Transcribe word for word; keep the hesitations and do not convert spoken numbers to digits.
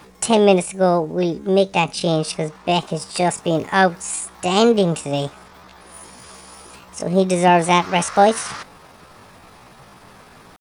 ten minutes ago, we'll make that change because Beck has just been outstanding today. So he deserves that respite.